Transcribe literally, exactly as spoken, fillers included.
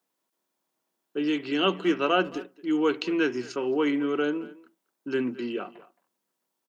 Ayagi akk yeḍra-d iwakken ad iffeɣ wayen uran lenbiya.